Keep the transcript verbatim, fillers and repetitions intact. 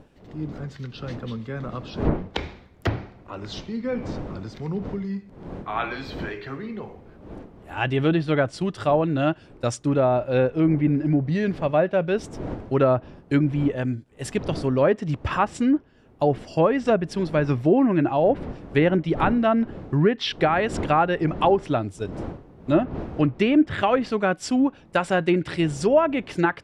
Jeden einzelnen Schein kann man gerne abschenken. Alles Spielgeld, alles Monopoly, alles Fakerino. Ja, dir würde ich sogar zutrauen, ne, dass du da äh, irgendwie ein Immobilienverwalter bist oder irgendwie, ähm, es gibt doch so Leute, die passen auf Häuser bzw. Wohnungen auf, während die anderen Rich Guys gerade im Ausland sind. Ne? Und dem traue ich sogar zu, dass er den Tresor geknackt